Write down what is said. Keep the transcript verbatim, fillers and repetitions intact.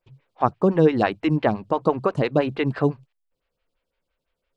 Hoặc có nơi lại tin rằng Pocong có thể bay trên không.